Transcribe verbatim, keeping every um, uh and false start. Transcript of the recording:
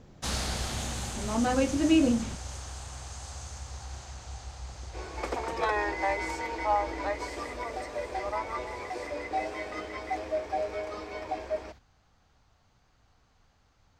I'm on my way to the meeting. 정말 날씨가 날씨가 지금 열악하고